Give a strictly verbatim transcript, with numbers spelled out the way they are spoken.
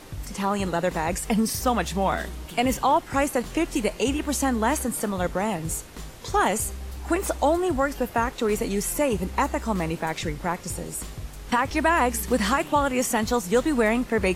Italian leather bags, and so much more. And it's all priced at fifty to eighty percent less than similar brands. Plus, Quince only works with factories that use safe and ethical manufacturing practices. Pack your bags with high-quality essentials you'll be wearing for vacation.